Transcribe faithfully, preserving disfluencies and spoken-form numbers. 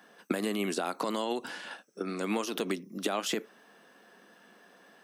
menením zákonov. Môžu to byť ďalšie